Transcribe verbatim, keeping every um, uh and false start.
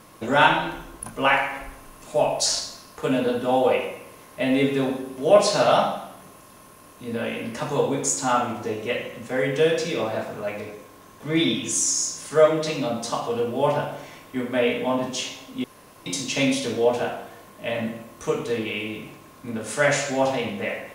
Run black pots put in the doorway, and if the water, you know, in a couple of weeks' time, if they get very dirty or have like a grease floating on top of the water, you may want to you need to change the water and put the you know, fresh water in there.